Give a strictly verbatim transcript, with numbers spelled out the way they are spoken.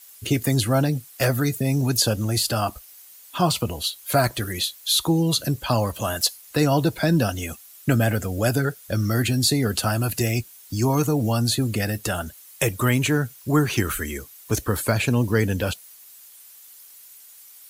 keep things running, everything would suddenly stop. Hospitals, factories, schools, and power plants, they all depend on you. No matter the weather, emergency, or time of day, you're the ones who get it done. At Grainger, we're here for you with professional-grade industrial